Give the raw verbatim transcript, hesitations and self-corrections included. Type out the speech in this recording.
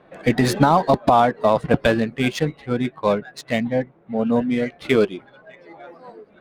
It is now a part of representation theory called standard monomial theory.